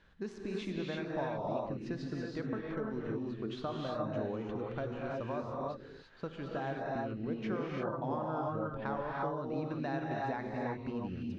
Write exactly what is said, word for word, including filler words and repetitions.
This species of inequality consists in the different privileges which some men enjoy to the prejudice of others, such as that of being richer, more honored, more powerful, and even that of exacting obedience